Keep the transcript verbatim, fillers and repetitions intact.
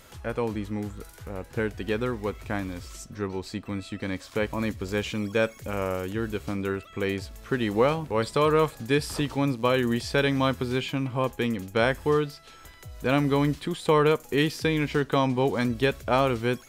At all these moves uh, paired together, what kind of dribble sequence you can expect on a possession that uh, your defender plays pretty well. So I start off this sequence by resetting my position, hopping backwards. Then I'm going to start up a signature combo and get out of it